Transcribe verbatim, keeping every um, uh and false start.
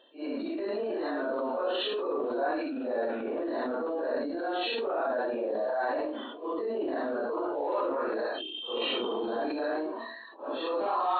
कि जितनी नेमतों पर शुक्रगुजारी की जा रही है, नेमतों का जितना शुक्र अदा किया जाता है उतनी नेमतों और बढ़ जाती है, तो शुक्रगुजारी करें। और चौथा